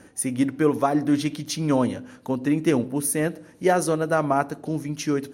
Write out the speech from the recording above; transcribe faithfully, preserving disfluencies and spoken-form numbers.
seguido pelo Vale do Jequitinhonha, com trinta e um por cento, e a Zona da Mata, com vinte e oito por cento.